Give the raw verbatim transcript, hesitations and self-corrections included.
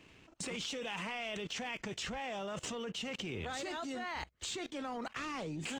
They should have had a tractor trailer full of chickens. Right chicken, out back. Chicken on ice.